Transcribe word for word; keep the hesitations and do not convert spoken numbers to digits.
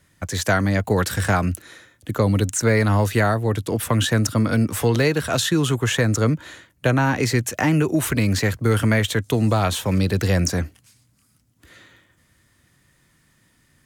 Het is daarmee akkoord gegaan. De komende tweeënhalf jaar wordt het opvangcentrum een volledig asielzoekerscentrum. Daarna is het einde oefening, zegt burgemeester Ton Baas van Midden-Drenthe.